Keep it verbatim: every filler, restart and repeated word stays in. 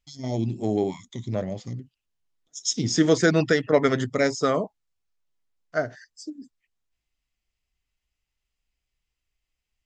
o, o toque normal, sabe? Sim, se você não tem problema de pressão, é. se-